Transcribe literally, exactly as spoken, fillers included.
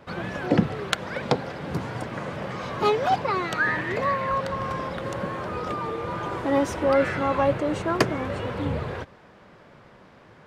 Parece que hoje não vai ter show, não, sabia?